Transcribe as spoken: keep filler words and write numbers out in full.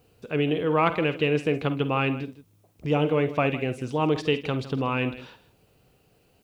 I mean, Iraq and Afghanistan come to mind. The ongoing fight against Islamic State comes to mind.